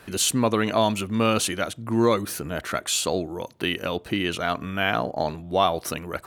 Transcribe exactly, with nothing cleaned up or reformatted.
The Smothering Arms of Mercy, that's Growth, and their track Soul Rot. The L P is out now on Wild Thing Records.